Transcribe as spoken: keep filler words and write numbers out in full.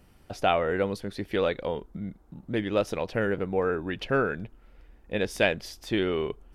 sour. It almost makes me feel like, oh, maybe less an alternative and more a return, in a sense, to